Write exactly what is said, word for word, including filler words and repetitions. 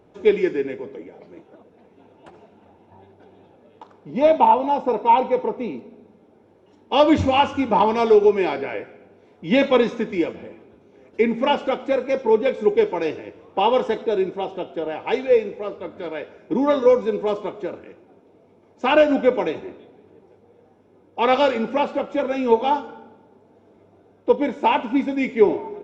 के लिए देने को तैयार नहीं। यह भावना सरकार के प्रति अविश्वास की भावना लोगों में आ जाए, यह परिस्थिति अब है। इंफ्रास्ट्रक्चर के प्रोजेक्ट्स रुके पड़े हैं, पावर सेक्टर इंफ्रास्ट्रक्चर है, हाईवे इंफ्रास्ट्रक्चर है, रूरल रोड्स इंफ्रास्ट्रक्चर है, सारे रुके पड़े हैं। और अगर इंफ्रास्ट्रक्चर नहीं होगा तो फिर साठ फीसदी क्यों